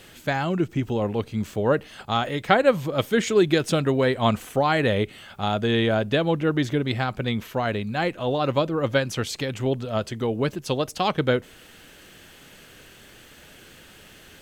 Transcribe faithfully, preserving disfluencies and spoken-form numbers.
found if people are looking for it. Uh, it kind of officially gets underway on Friday. Uh, the uh, Demo Derby is going to be happening Friday night. A lot of other events are scheduled uh, to go with it. So let's talk about